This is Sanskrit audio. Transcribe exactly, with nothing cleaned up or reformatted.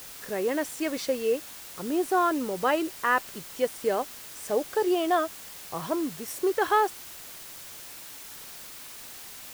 क्रयणस्य विषये अमेज़ान् मोबैल् आप् इत्यस्य सौकर्येण अहं विस्मितः अस्मि।